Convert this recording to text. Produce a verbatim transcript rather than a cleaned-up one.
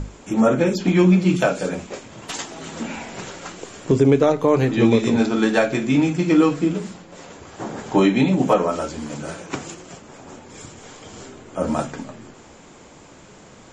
ये मर गए, इसमें योगी जी क्या करें? तो जिम्मेदार कौन है? योगी जी ने तो ले जाके दी नहीं थी कि लोग पी लो। कोई भी नहीं, ऊपर वाला जिम्मेदार है, परमात्मा।